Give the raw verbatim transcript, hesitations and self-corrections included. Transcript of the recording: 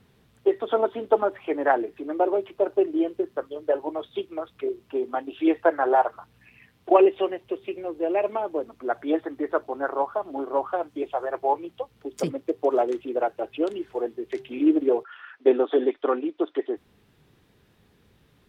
Estos son los síntomas generales. Sin embargo, hay que estar pendientes también de algunos signos que, que manifiestan alarma. ¿Cuáles son estos signos de alarma? Bueno, la piel se empieza a poner roja, muy roja, empieza a haber vómito, justamente sí. por la deshidratación y por el desequilibrio de los electrolitos que se